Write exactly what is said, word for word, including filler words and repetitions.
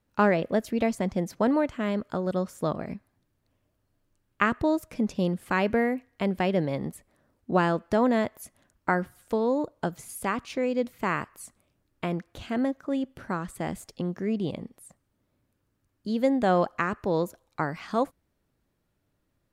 All right, let's read our sentence one more time, a little slower. Apples contain fiber and vitamins, while donuts are full of saturated fats and chemically processed ingredients. Even though apples are healthy,